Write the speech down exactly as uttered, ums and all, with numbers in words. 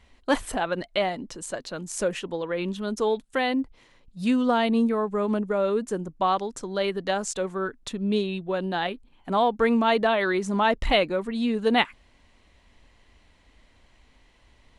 Let's have an end to such unsociable arrangements, old friend. You lining your Roman roads and the bottle to lay the dust over to me one night, and I'll bring my diaries and my peg over to you the next.